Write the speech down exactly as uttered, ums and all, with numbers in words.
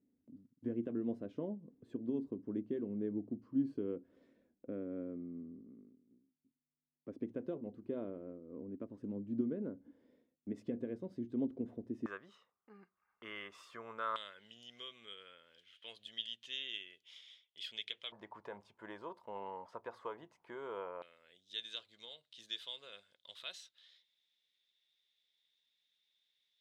véritablement sachant, sur d'autres pour lesquels on est beaucoup plus, euh, euh, pas spectateur, mais en tout cas, euh, on n'est pas forcément du domaine. Mais ce qui est intéressant, c'est justement de confronter ses avis. Mmh. Et si on a un minimum, euh, je pense, d'humilité et, et si on est capable d'écouter un petit peu les autres, on s'aperçoit vite qu'il euh, y a des arguments qui se défendent en face.